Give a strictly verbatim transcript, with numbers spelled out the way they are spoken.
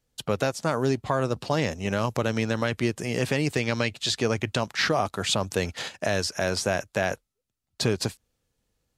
but that's not really part of the plan, you know. But I mean, there might be, if anything, I might just get like a dump truck or something as as that that to to